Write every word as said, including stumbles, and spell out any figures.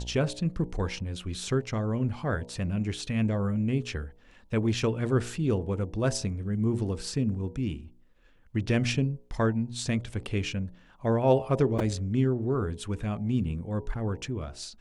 just in proportion as we search our own hearts and understand our own nature, that we shall ever feel what a blessing the removal of sin will be. Redemption, pardon, sanctification are all otherwise mere words without meaning or power to us.